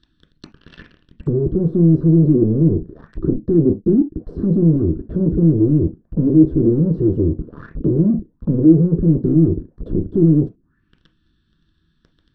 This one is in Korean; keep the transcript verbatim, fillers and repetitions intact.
플러스 사진지구는 그때그때 사진량, 형편 등 일을 처리한 제조 또는 일의 형편에 따라 적절하게